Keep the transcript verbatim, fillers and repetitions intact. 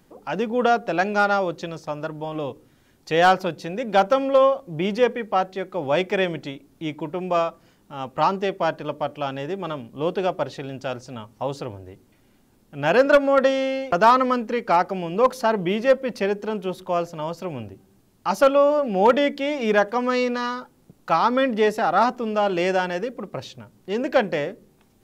అది కూడా తెలంగాణ వచ్చిన సందర్భంలో చేయాల్సి వచ్చింది. గతంలో బీజేపీ పార్టీ యొక్క వైఖరి ఏమిటి ఈ కుటుంబ ప్రాంతీయ పార్టీల పట్ల అనేది మనం లోతుగా పరిశీలించాల్సిన అవసరం ఉంది. నరేంద్ర మోడీ ప్రధానమంత్రి కాకముందు ఒకసారి బీజేపీ చరిత్రను చూసుకోవాల్సిన అవసరం ఉంది. అసలు మోడీకి ఈ రకమైన కామెంట్ చేసే అర్హత ఉందా లేదా అనేది ఇప్పుడు ప్రశ్న. ఎందుకంటే